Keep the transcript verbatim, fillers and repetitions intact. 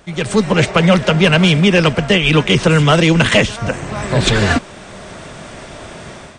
Y el fútbol español también a mí. Mire Lopetegui lo que hizo en el Madrid, una gesta. Sí.